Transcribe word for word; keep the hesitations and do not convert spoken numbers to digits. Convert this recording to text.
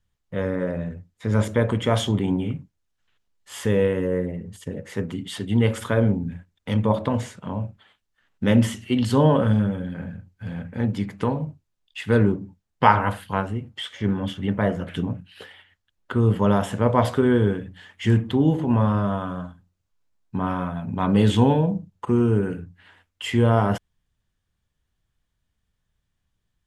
Euh, ces aspects que tu as soulignés, c'est, c'est, c'est d- c'est d'une extrême importance, hein. Même s'ils ont un, un, un dicton, je vais le paraphraser, puisque je ne m'en souviens pas exactement, que voilà, c'est pas parce que je trouve ma, ma, ma maison que tu as